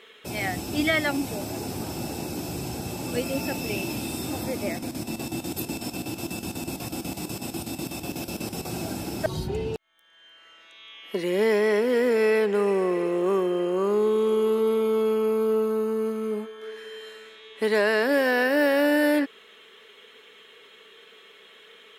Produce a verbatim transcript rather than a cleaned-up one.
Ayan, tila lang po. Waiting sa plane. Over there. Renu Ren